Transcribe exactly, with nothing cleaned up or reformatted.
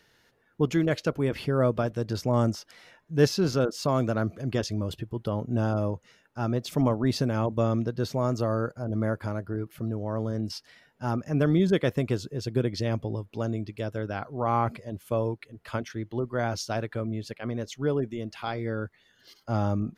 Well, Drew, next up we have Hero by the Deslons. This is a song that I'm, I'm guessing most people don't know. Um, it's from a recent album. The Deslons are an Americana group from New Orleans. Um, and their music, I think, is, is a good example of blending together that rock and folk and country, bluegrass, Zydeco music. I mean, it's really the entire um,